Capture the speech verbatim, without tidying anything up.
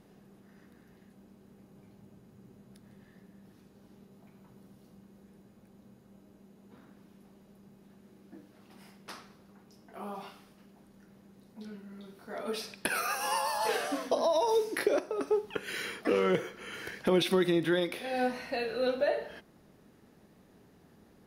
Oh, gross. Oh, God. All right. How much more can you drink? Uh, a little bit.